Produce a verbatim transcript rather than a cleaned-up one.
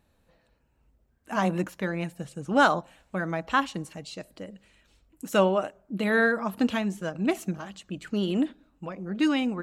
I've experienced this as well, where my passions had shifted. So there oftentimes is a mismatch between what you're doing,